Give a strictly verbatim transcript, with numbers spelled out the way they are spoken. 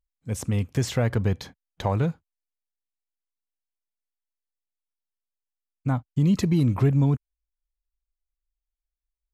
Let's make this track a bit taller. Now, you need to be in grid mode.